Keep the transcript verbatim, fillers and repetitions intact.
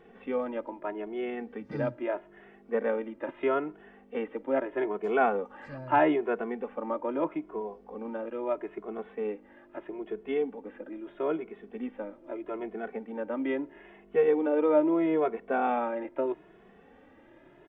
y acompañamiento y terapias de rehabilitación eh, se puede realizar en cualquier lado. Claro. Hay un tratamiento farmacológico con una droga que se conoce hace mucho tiempo, que es el Riluzol, y que se utiliza habitualmente en Argentina también, y hay alguna droga nueva que está en Estados Unidos